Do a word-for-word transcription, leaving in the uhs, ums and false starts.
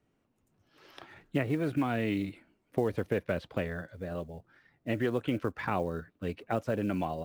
Yeah, he was my fourth or fifth best player available. And if you're looking for power, like outside of Namala,